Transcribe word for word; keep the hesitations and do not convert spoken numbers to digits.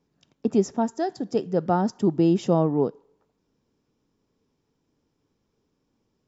it is faster to take the bus to Bayshore Road